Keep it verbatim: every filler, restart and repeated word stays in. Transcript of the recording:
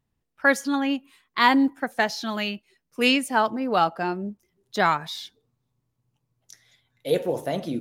personally and professionally. Please help me welcome Josh. April, thank you.